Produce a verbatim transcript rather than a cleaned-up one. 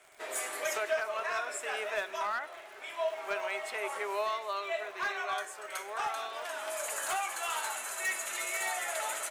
So come with us, Eve and Mark, when we take you all over the U S and the world.